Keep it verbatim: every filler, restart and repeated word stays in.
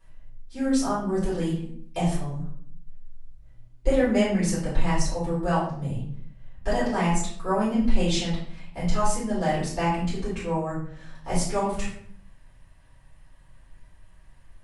Yours unworthily, Ethel. Bitter memories of the past overwhelmed me, but at last, growing impatient and tossing the letters back into the drawer, I strove to